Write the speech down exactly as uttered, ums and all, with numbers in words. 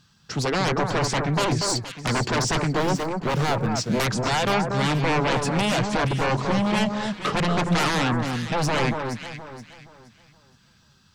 She was like, oh, I go play second base. I go play second base, what happens? The next batter, ground ball right to me, I felt the ball cleanly, couldn't lift my arm. He was like,